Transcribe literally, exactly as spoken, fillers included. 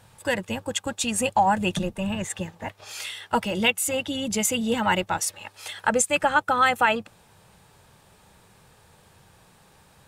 करते हैं, कुछ कुछ चीज़ें और देख लेते हैं इसके अंदर। ओके, लेट्स से कि जैसे ये हमारे पास में है। अब इसने कहा कहाँ है फाइल,